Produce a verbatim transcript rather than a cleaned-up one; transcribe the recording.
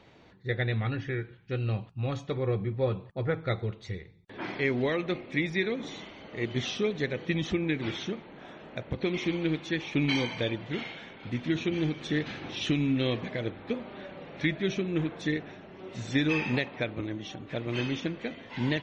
যেখানে মানুষের জন্য মস্ত বড় বিপদ অপেক্ষা করছে। A world of three zeros, এই বিশ্ব যেটা তিন শূন্যের বিশ্ব। প্রথম শূন্য হচ্ছে শূন্য দারিদ্র্য, দ্বিতীয় শূন্য হচ্ছে শূন্য বেকারত্ব, তৃতীয় শূন্য হচ্ছে zero net carbon emission. Carbon এমিশনটা net